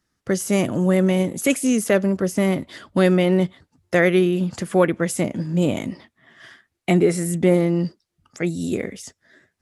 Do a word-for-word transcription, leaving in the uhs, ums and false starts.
percent women, sixty to seventy percent women, thirty to forty percent men. And this has been for years.